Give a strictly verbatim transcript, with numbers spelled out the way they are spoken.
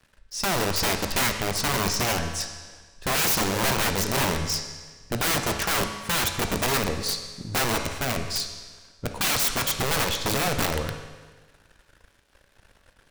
Sailors saved the character with so many sides. To lessen the number of his enemies, he battled for Trump first with the Vandals, then with the Franks, a course which diminished his own power.